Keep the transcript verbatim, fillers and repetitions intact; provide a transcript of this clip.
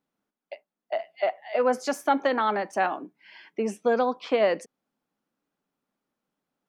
it, it was just something on its own. These little kids.